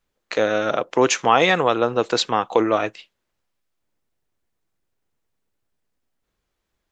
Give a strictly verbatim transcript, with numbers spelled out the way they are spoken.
كابروتش معين ولا انت بتسمع كله عادي؟